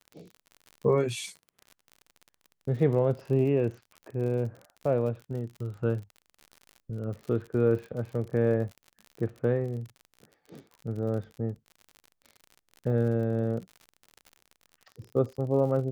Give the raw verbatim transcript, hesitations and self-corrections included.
Pois. Mas sim, provavelmente seria esse, porque pá, eu acho bonito, não sei. Há pessoas que ach- acham que é, que é feio, mas eu acho bonito. Eh, se fosse um valor mais